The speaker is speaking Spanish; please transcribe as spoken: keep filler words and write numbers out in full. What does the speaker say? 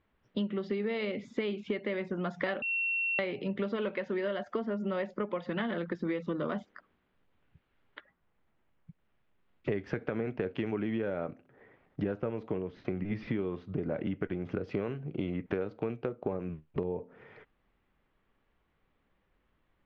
inclusive seis, siete veces más caro. E incluso lo que ha subido las cosas no es proporcional a lo que subió el sueldo básico. Exactamente, aquí en Bolivia ya estamos con los indicios de la hiperinflación y te das cuenta cuando